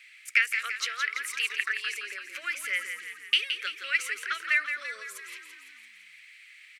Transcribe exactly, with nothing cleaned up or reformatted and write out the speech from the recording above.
These guys called John and Stephen are using their voices and the voices of their wolves